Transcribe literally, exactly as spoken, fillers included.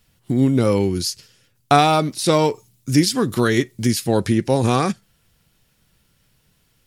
Who knows? Um, so these were great. These four people, huh?